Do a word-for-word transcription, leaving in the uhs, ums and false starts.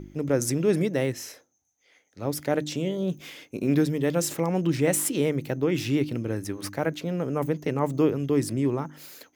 no Brasil em dois mil e dez. Lá os caras tinham... Em dois mil e dez nós falavam do G S M, que é dois G aqui no Brasil. Os caras tinham noventa e nove, no dois mil lá.